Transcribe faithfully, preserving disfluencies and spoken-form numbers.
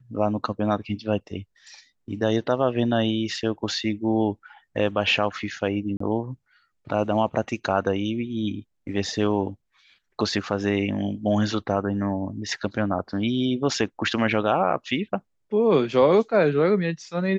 lá no campeonato que a gente vai ter. E daí eu tava vendo aí se eu consigo eh, baixar o FIFA aí de novo para dar uma praticada aí e, e ver se eu consigo fazer um bom resultado aí no, nesse campeonato. E você costuma jogar FIFA? Pô, jogo, cara, jogo, me adiciona aí